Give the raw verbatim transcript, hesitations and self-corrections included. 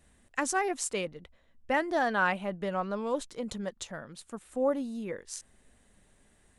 As I have stated, Benda and I had been on the most intimate terms for forty years.